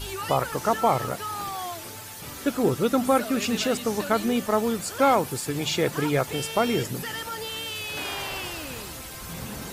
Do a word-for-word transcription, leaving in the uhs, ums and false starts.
Парк Кокопарра. Так вот, в этом парке очень часто в выходные проводят скауты, совмещая приятное с полезным.